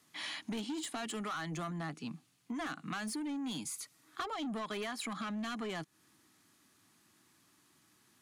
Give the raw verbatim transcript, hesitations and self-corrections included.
به هیچ وجه اون رو انجام ندیم. نه، منظور این نیست. اما این واقعیت رو هم نباید